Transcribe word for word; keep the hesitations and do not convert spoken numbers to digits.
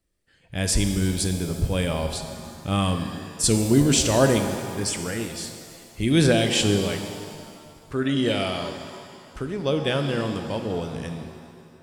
as he moves into the playoffs. Um, so when we were starting this race, he was actually like pretty, uh, pretty low down there on the bubble, and, and